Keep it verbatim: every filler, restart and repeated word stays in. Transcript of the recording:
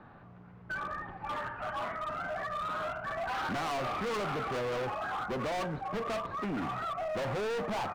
Now, sure of the trail, the dogs pick up speed. The whole pack